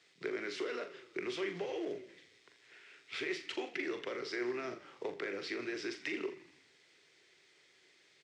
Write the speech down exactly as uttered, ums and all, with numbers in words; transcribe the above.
de Venezuela, que no soy bobo, soy estúpido para hacer una operación de ese estilo.